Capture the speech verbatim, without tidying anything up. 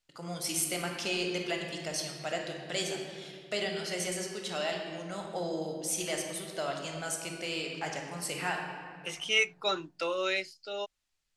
como un sistema que, de planificación para tu empresa, pero no sé si has escuchado de alguno o si le has consultado a alguien más que te haya aconsejado. Es que con todo esto